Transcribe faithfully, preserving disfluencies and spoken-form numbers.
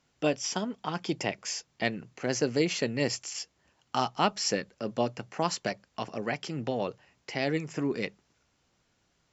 But some architects and preservationists are upset about the prospect of a wrecking ball tearing through it.